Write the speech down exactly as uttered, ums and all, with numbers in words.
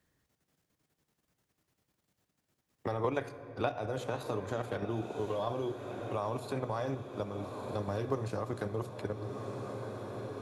ما انا بقول لك لا، ده مش هيحصل ومش هيعرف يعملوه، ولو عملوا لو عملوه في سن معين، لما لما يكبر مش هيعرفوا يكملوا في الكلام ده.